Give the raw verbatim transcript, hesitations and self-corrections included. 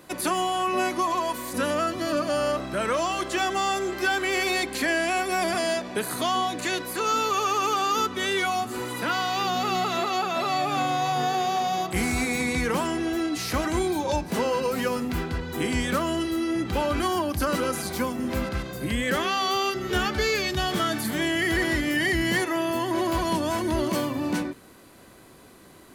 تو نگفتم در اوج ماندمی که به خاک تو بیفتم. ایران شروع و پایان، ایران بالاتر از جان، ایران نبینمت ویران.